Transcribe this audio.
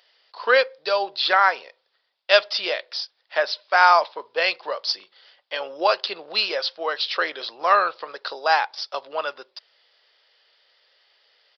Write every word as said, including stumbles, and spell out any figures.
Crypto giant F T X has filed for bankruptcy, and what can we as Forex traders learn from the collapse of one of the